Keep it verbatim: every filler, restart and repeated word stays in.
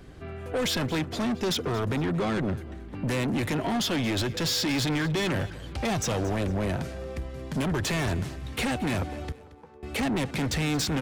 Or simply plant this herb in your garden. Then you can also use it to season your dinner. That's a win-win. Number ten. Catnip. Catnip contains